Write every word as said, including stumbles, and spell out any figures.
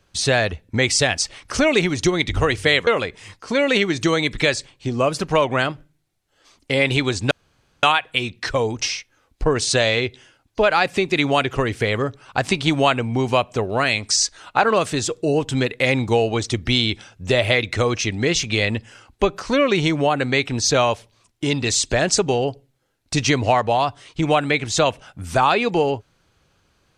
said makes sense. Clearly, he was doing it to curry favor. Clearly, clearly he was doing it because he loves the program, and he was not, not a coach per se, but I think that he wanted to curry favor. I think he wanted to move up the ranks. I don't know if his ultimate end goal was to be the head coach in Michigan, but clearly he wanted to make himself indispensable to Jim Harbaugh. He wanted to make himself valuable